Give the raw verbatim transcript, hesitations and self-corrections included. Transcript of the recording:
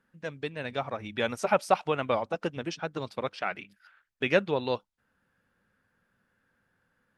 جدا بينا نجاح رهيب، يعني صاحب صاحبه انا بعتقد ما فيش حد ما اتفرجش عليه، بجد والله.